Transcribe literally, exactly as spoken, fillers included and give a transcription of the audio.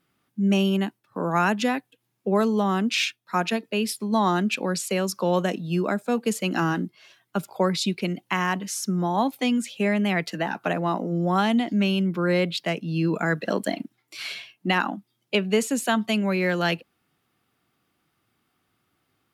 main project or launch, project-based launch or sales goal that you are focusing on. Of course, you can add small things here and there to that, but I want one main bridge that you are building. Now, if this is something where you're like,